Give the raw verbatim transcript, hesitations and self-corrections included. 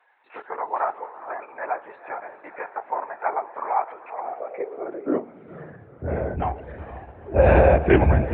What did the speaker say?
Visto che ho lavorato nella gestione di piattaforme dall'altro lato, cioè a che fare, però, eh, no, eh, per il momento